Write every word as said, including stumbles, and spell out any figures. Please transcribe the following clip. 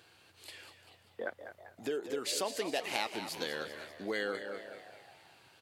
Yeah. There, there's something that happens there where